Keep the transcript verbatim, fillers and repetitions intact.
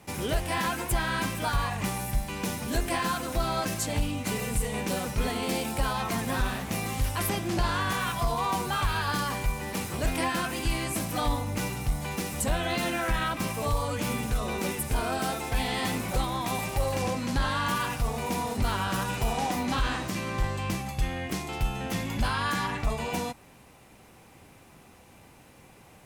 Look how the time flies. Look how the world changes in the blink of an eye. I said my, oh my, look how the years have flown, turning around before you know it's up and gone. Oh my, oh my, oh my, my, oh.